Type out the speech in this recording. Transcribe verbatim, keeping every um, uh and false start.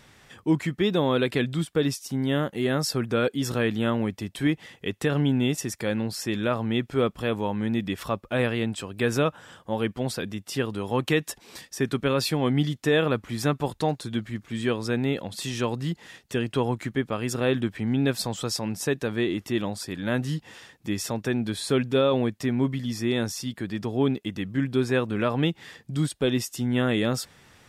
occupée dans laquelle douze Palestiniens et un soldat israélien ont été tués, est terminée. C'est ce qu'a annoncé l'armée peu après avoir mené des frappes aériennes sur Gaza en réponse à des tirs de roquettes. Cette opération militaire, la plus importante depuis plusieurs années en Cisjordanie, territoire occupé par Israël depuis mille neuf cent soixante-sept, avait été lancée lundi. Des centaines de soldats ont été mobilisés ainsi que des drones et des bulldozers de l'armée. douze Palestiniens et un